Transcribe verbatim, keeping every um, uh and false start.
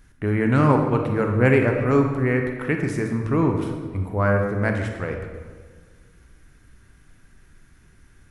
Do you know what your very appropriate criticism proves? Inquired the magistrate.